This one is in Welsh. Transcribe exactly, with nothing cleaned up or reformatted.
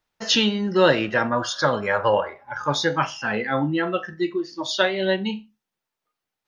Beth ti'n ddweud am Awstralia ddoe, achos efallai awn ni am ychydig wythnosau eleni?